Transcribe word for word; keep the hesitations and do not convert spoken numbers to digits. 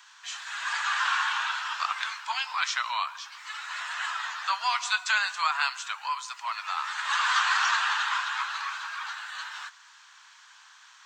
I didn't point wish it was. The watch that turned into a hamster. What was the point of that?